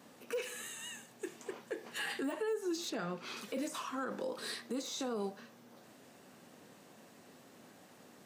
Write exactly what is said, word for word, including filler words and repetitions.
That is a show. It is horrible. This show